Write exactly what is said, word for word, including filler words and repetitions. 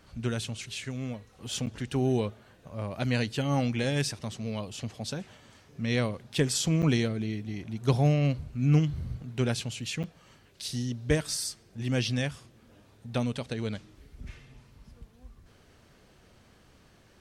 de la science-fiction sont plutôt euh, américains, anglais, certains sont, sont français. Mais euh, quels sont les, les, les, les grands noms de la science-fiction qui bercent l'imaginaire d'un auteur taïwanais ?